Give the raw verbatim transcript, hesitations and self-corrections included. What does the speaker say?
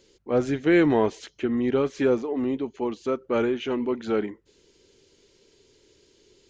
وظیفه ماست که میراثی از امید و فرصت برایشان بگذاریم.